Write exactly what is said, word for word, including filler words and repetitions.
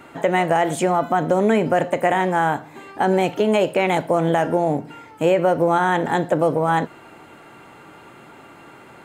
तो मैं गल चूँ आप दोनों ही व्रत करांगा। अब मैं किंग ही कहना कौन लागूँ। हे भगवान अंत भगवान।